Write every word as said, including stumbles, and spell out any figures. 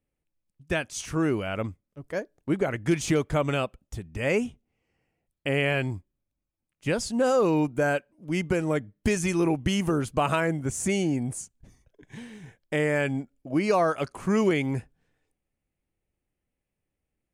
That's true, Adam. Okay. We've got a good show coming up today. And just know that we've been like busy little beavers behind the scenes. And we are accruing